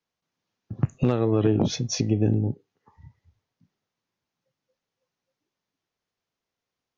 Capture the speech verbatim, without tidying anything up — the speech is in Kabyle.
Leɣdeṛ yusa-d seg idammen.